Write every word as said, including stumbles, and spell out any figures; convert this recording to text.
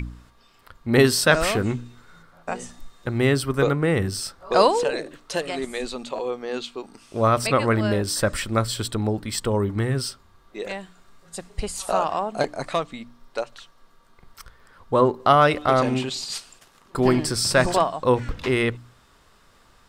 Mazeception. Oh. A maze within but, a maze. Well, oh, te technically yes. a maze on top of a maze, but well, that's Make not really mazeception. That's just a multi-story maze. Yeah. yeah. It's a piss fart on. I, I can't be that. Well, I am going to set what? up a